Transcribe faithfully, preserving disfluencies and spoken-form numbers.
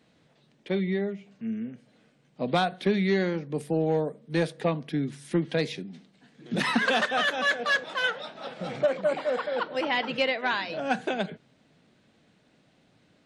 Two years? Mm-hmm. About two years before this come to fruition. We had to get it right.